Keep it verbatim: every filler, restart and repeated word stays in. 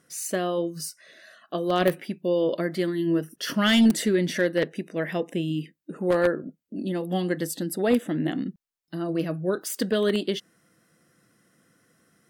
selves. A lot of people are dealing with trying to ensure that people are healthy who are, you know, longer distance away from them. Uh, we have work stability issues.